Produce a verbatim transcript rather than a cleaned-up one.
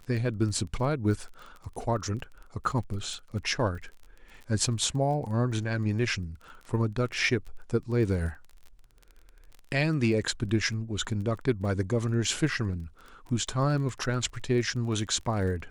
They had been supplied with a quadrant, a compass, a chart, and some small arms and ammunition from a Dutch ship that lay there. And the expedition was conducted by the governor's fishermen, whose time of transportation was expired.